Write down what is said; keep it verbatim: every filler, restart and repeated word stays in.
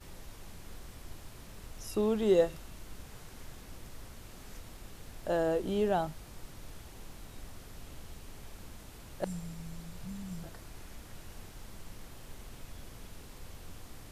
Suriye, ee, İran,